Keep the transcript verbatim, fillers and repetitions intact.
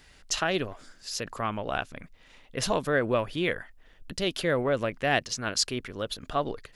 "Title," said Cromwell, laughing, "is all very well here, but to take care of a word like that does not escape your lips in public."